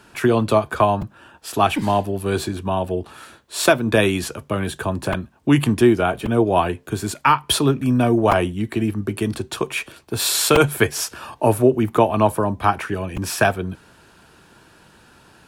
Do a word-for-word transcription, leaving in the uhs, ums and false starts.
Patreon.com slash Marvel versus Marvel. Seven days of bonus content. We can do that. Do you know why? Because there's absolutely no way you could even begin to touch the surface of what we've got on offer on Patreon in seven